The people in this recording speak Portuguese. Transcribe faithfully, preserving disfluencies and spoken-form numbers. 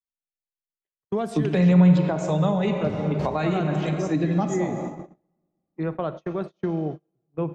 Tu assistiu? Tu tem nenhuma indicação não aí pra me falar aí? Mas tem que ser de animação. Eu ia falar, tu chegou a assistir o